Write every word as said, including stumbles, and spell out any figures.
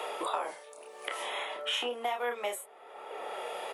her. She never missed